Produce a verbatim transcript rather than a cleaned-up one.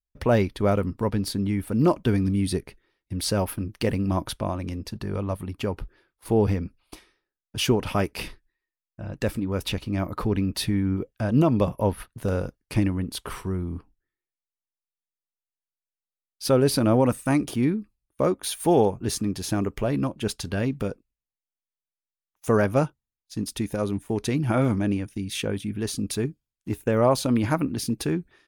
play to Adam Robinson Yu for not doing the music himself and getting Mark Sparling in to do a lovely job for him. A short hike, uh, definitely worth checking out, according to a number of the Cane and Rinse crew. So listen, I want to thank you, folks, for listening to Sound of Play, not just today, but forever, since two thousand fourteen, however many of these shows you've listened to. If there are some you haven't listened to,